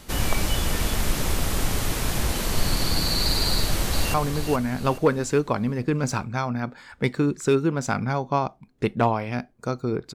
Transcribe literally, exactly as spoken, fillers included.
เท่านี้ไม่ควรนะเราควรจะซื้อก่อนนี่มันจะขึ้นมาสามเท่านะครับไปคือซื้อขึ้นมาสามเท่าก็ติดดอยฮะก็คือ